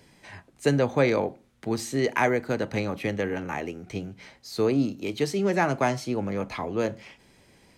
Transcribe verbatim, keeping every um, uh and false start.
真的会有不是艾瑞克的朋友圈的人来聆听，所以也就是因为这样的关系，我们有讨论